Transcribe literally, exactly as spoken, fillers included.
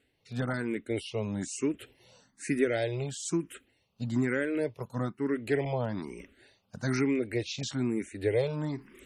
Федеральный конституционный суд, Федеральный суд и Генеральная прокуратура Германии, а также многочисленные федеральные